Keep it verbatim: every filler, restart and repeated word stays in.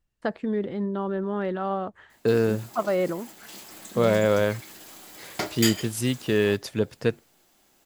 Ça cumule énormément et là, le Euh, travail est long. ouais, ouais. Puis tu dit que tu voulais peut-être